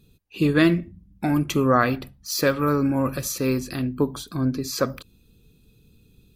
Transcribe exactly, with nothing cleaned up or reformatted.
He went on to write several more essays and books on this subject.